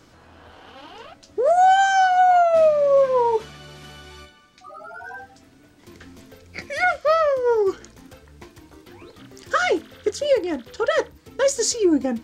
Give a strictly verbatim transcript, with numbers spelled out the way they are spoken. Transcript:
Woo! Yoo-hoo! Hi, it's me again, Toadette. Nice to see you again.